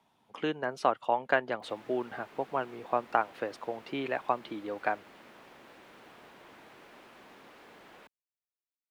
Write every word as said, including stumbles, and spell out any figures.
คลื่นนั้นสอดคล้องกันอย่างสมบูรณ์หากพวกมันมีความต่างเฟสคงที่และความถี่เดียวกัน